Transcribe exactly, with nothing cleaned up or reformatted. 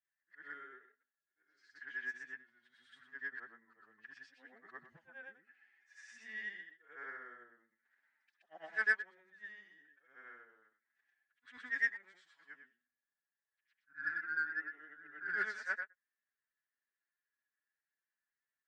ce que j'ai essayé de soulever comme question, comme problème, si euh, en fait on dit euh, tout ce qui est construit, le, le, le, le